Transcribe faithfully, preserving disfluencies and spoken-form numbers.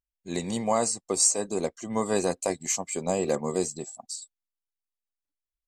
Les Nîmoises possèdent la plus mauvaise attaque du championnat et la mauvaise défense.